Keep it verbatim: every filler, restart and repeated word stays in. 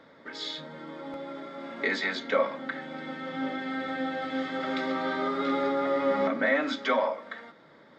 Is his dog. A man's dog